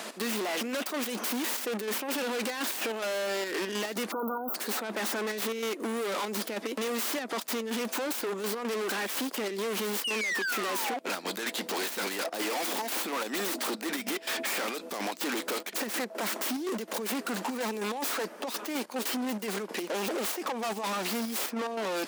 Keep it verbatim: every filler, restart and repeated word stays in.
de village. Notre objectif, c'est de changer le regard sur euh, la dépendance, que ce soit personnes âgées ou euh, handicapées, mais aussi apporter une réponse aux besoins démographiques liés au vieillissement de la population. Un modèle qui pourrait servir ailleurs en France, selon la ministre déléguée Charlotte Parmentier-Lecocq. Ça fait partie des projets que le gouvernement souhaite porter et continuer de développer. On, on sait qu'on va avoir un vieillissement euh,